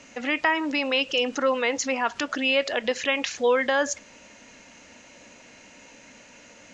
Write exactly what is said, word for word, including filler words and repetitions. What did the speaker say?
Every time we make improvements, we have to create a different folders